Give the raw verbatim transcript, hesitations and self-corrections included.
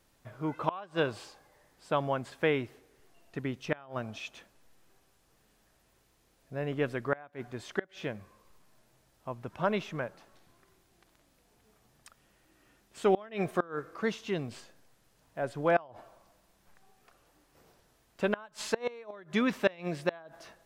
who causes someone's faith to be challenged. And then he gives a graphic description of the punishment. It's a warning for Christians as well, to not say or do things that